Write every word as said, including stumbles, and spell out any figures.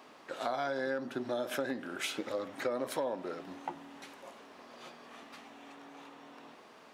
I am to my fingers. I'm kind of fond of them.